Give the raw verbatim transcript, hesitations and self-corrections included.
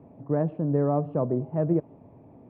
Transgression thereof shall be heavy